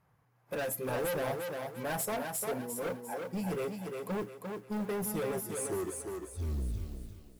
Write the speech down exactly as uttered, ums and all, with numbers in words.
Tras la guerra, NASA se mudó a Tigre con intenciones de sur.